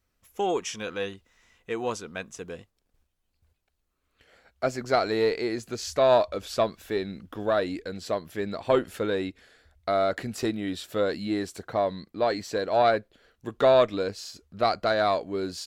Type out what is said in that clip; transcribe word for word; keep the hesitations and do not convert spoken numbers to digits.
Fortunately, it wasn't meant to be. That's exactly it. It is the start of something great and something that hopefully uh, continues for years to come. Like you said, I, regardless, that day out was